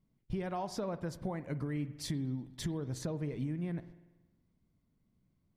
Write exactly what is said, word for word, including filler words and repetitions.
He had also at this point agreed to tour the Soviet Union